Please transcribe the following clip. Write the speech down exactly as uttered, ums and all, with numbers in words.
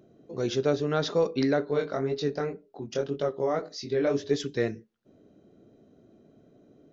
Gaixotasun asko hildakoek ametsetan kutsatutakoak zirela uste zuten.